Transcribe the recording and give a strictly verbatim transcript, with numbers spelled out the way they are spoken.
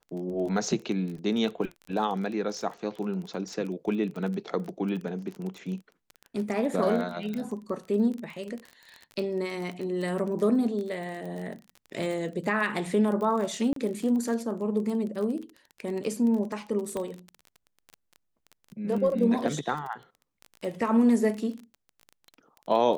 وماسك الدنيا كلها عمال يرزع فيها طول المسلسل، وكل البنات بتحبه، كل البنات بتموت فيه. انت ف عارف اقول لك حاجه فكرتني بحاجه، ان ال- رمضان ال- آه، بتاع ألفين وأربعة وعشرين كان فيه مسلسل برضو جامد قوي، كان اسمه تحت الوصاية. ده برضو م- ده كان ناقش بتاع بتاع منى زكي. اه